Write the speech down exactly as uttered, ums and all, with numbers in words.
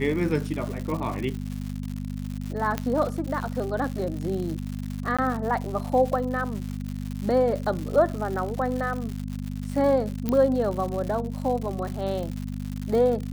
Thế bây giờ chị đọc lại câu hỏi đi. Là khí hậu xích đạo thường có đặc điểm gì? A. Lạnh và khô quanh năm. B. Ẩm ướt và nóng quanh năm. C. Mưa nhiều vào mùa đông, khô vào mùa hè. D.